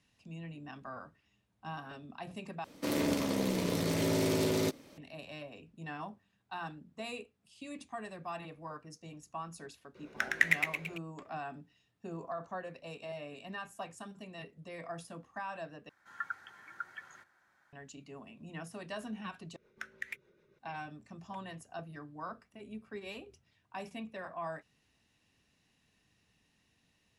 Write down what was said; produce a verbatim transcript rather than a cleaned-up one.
community member. Um, I think about in A A, you know, um, they huge part of their body of work is being sponsors for people, you know, who um, who are part of A A, and that's like something that they are so proud of that they energy doing, you know. So it doesn't have to just um, components of your work that you create. I think there are